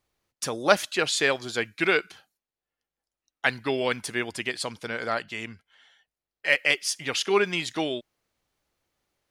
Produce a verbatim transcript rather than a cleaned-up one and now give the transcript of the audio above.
to lift yourselves as a group and go on to be able to get something out of that game. It's you're scoring these goals